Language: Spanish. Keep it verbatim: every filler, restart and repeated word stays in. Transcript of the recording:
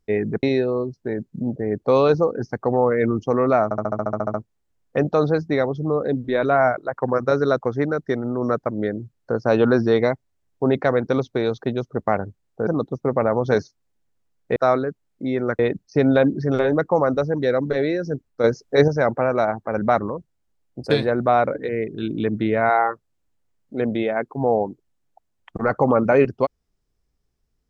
de, de pedidos, de, de todo eso, está como en un solo lado. Entonces, digamos, uno envía la, la comanda desde la cocina, tienen una también. Entonces a ellos les llega únicamente los pedidos que ellos preparan. Entonces nosotros preparamos eso, eh, tablet, y en la que, si en la, si en la misma comanda se enviaron bebidas, entonces esas se van para la, para el bar, ¿no? Entonces Sí, ya el bar eh, le envía, le envía como una comanda virtual